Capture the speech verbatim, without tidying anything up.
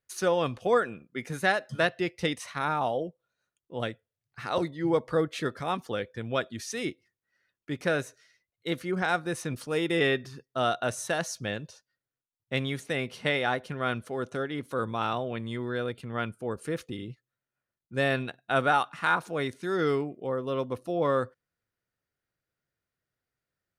so important, because that that dictates how like how you approach your conflict and what you see. Because if you have this inflated uh, assessment and you think, hey, I can run four thirty for a mile when you really can run four fifty, then about halfway through or a little before,